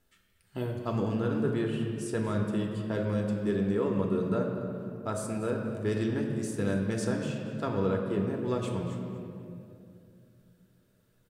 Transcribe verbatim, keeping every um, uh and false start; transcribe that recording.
Evet. Ama onların da bir semantik, hermeneutik derinliği olmadığından aslında verilmek istenen mesaj tam olarak yerine ulaşmamış.